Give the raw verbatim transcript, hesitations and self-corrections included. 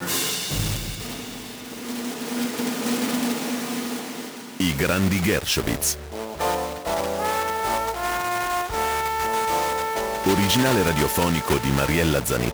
I grandi Gershowitz. Originale radiofonico di Mariella Zanetti.